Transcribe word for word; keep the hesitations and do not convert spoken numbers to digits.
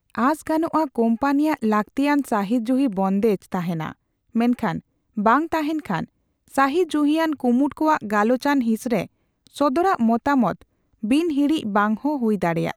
ᱟᱸᱥ ᱜᱟᱱᱚᱜᱼᱟ ᱠᱳᱢᱯᱟᱱᱤᱭᱟᱜ ᱞᱟᱹᱠᱛᱤᱭᱟᱱ ᱥᱟᱹᱦᱤᱡᱩᱦᱤ ᱵᱚᱱᱫᱮᱡᱽ ᱛᱟᱦᱮᱸᱱᱟ, ᱢᱮᱱᱠᱷᱟᱱ ᱵᱟᱝ ᱛᱟᱦᱮᱸᱱ ᱠᱷᱟᱱ, ᱥᱟᱹᱦᱤᱡᱩᱦᱤᱭᱟᱱ ᱠᱩᱢᱩᱴ ᱠᱚᱣᱟᱜ ᱜᱟᱞᱚᱪᱟᱱ ᱦᱤᱸᱥᱨᱮ ᱥᱚᱫᱚᱨᱟᱜ ᱢᱚᱛᱟᱢᱚᱛ ᱵᱤᱱᱦᱤᱬᱤᱡ ᱵᱟᱝᱦᱚᱸ ᱦᱩᱭ ᱫᱟᱲᱮᱭᱟᱜᱼᱟ ᱾